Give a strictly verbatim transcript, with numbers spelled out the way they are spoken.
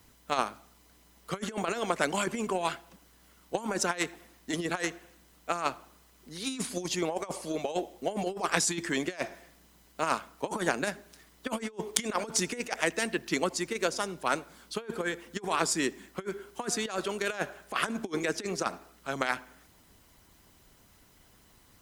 啊，佢要問一個問題：我係邊個啊？我係咪就係、是、仍然係啊依附住我嘅父母，我冇話事權嘅啊嗰、那個人咧？因為要建立我自己嘅 identity， 我自己嘅身份，所以佢要話事，佢開始有一種嘅咧反叛嘅精神，係咪啊？